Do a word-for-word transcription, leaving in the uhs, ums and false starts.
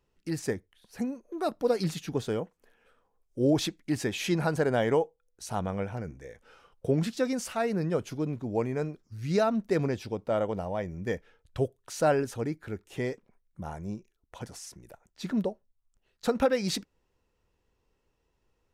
세, 생각보다 일찍 죽었어요. 오십일 세, 오십일 살의 나이로 사망을 하는데 공식적인 사인은요, 죽은 그 원인은 위암 때문에 죽었다라고 나와 있는데 독살설이 그렇게 많이 퍼졌습니다. 지금도 천팔백이십